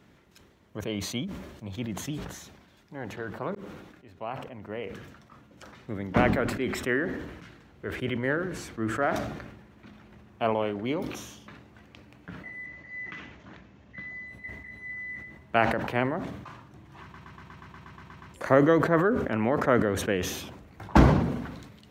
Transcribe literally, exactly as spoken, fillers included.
with A C and heated seats. And our interior color is black and gray. Moving back out to the exterior, we have heated mirrors, roof rack, alloy wheels, backup camera, cargo cover, and more cargo space.